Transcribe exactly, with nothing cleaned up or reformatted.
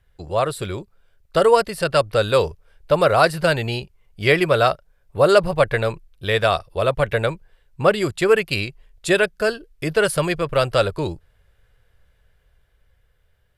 వారసులు తరువాతి శతాబ్దాల్లో తమ రాజధానిని ఎళిమల, వల్లభపట్టణం లేదా వలపట్టణం మరియు చివరికి చిరక్కల్, ఇతర సమీప ప్రాంతాలకు.